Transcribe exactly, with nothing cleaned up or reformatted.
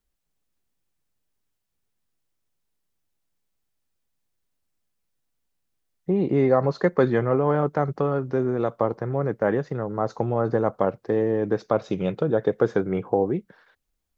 Sí, y digamos que pues yo no lo veo tanto desde la parte monetaria, sino más como desde la parte de esparcimiento, ya que pues es mi hobby.